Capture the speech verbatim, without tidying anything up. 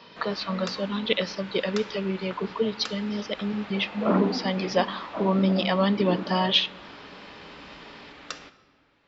Bwasonga Solange asabye abitabiriye gukurikira neza inyigisho no gusangiza ubumenyi abandi bataje